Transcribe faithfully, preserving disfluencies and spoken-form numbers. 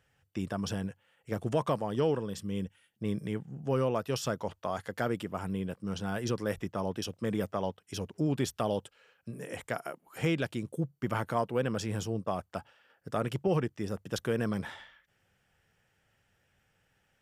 tämmöiseen ikään kuin vakavaan journalismiin, niin, niin voi olla, että jossain kohtaa ehkä kävikin vähän niin, että myös nämä isot lehtitalot, isot mediatalot, isot uutistalot, ehkä heilläkin kuppi vähän kaatui enemmän siihen suuntaan, että, että ainakin pohdittiin sitä, että pitäisikö enemmän